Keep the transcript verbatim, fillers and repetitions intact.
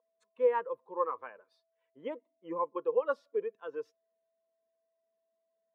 scared of coronavirus. Yet you have got the Holy Spirit as a